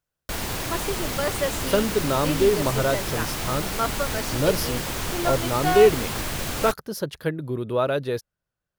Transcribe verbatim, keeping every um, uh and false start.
संत नामदेव महाराज संस्थान, नरसी और नांदेड़ में तख्त सचखंड गुरुद्वारा जैसे